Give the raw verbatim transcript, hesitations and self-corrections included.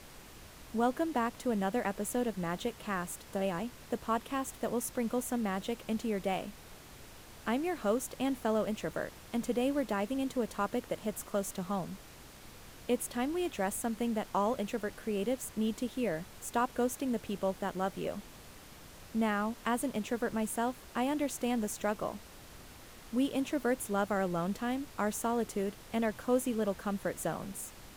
Welcome back to another episode of Magic Cast dot A I, the podcast that will sprinkle some magic into your day. I'm your host and fellow introvert, and today we're diving into a topic that hits close to home. It's time we address something that all introvert creatives need to hear: stop ghosting the people that love you. Now, as an introvert myself, I understand the struggle. We introverts love our alone time, our solitude, and our cozy little comfort zones.